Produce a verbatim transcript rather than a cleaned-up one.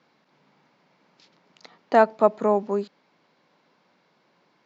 так попробуй